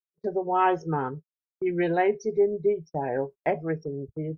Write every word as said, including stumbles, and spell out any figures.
To the wise man he related in detail everything he had